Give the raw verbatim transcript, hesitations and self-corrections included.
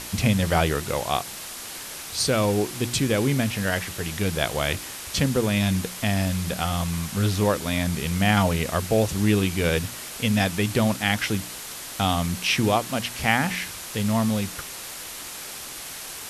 maintain their value or go up. So the two that we mentioned are actually pretty good that way. Timberland and um, Resortland in Maui are both really good in that they don't actually um, chew up much cash. They normally